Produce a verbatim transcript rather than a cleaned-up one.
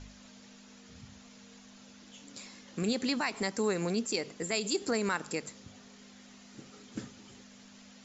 Мне плевать на твой иммунитет. Зайди в Play Market.